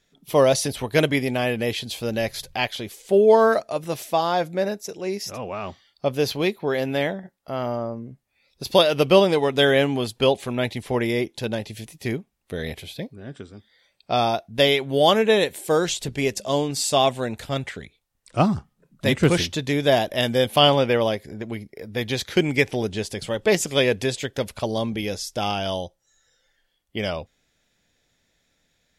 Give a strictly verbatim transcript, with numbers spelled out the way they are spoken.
for us, since we're going to be the United Nations for the next actually four of the five minutes at least. Oh, wow. Of this week. We're in there. Um, this play, the building that we're there in was built from nineteen forty-eight to nineteen fifty-two. Very interesting. Very interesting. Uh, they wanted it at first to be its own sovereign country. Ah, they pushed to do that. And then finally they were like, we, they just couldn't get the logistics right. Basically a District of Columbia style, you know,